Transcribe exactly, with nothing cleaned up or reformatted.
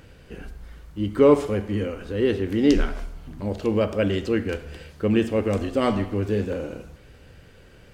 Il coffre et puis euh, ça y est, c'est fini là. On retrouve après les trucs, euh, comme les trois quarts du temps, du côté de,